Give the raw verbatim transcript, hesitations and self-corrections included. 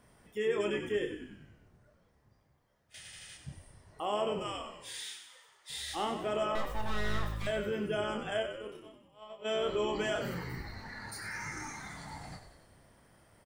কে ওরে কে Arda Ankara Erzincan Erzurum Doğu Beyaz